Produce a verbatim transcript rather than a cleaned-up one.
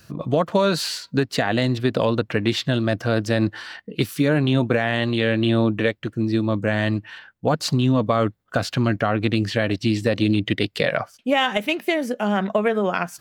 What was the challenge with all the traditional methods? And if you're a new brand, you're a new direct-to-consumer brand, what's new about customer targeting strategies that you need to take care of? Yeah, I think there's, um, over the last